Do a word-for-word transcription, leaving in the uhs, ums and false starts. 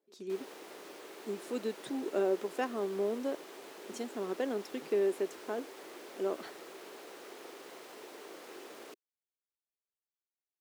Équilibre. Il faut de tout euh, pour faire un monde. Tiens, ça me rappelle un truc, euh, cette phrase. Alors,